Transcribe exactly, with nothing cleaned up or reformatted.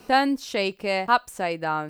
Turn shaker upside down.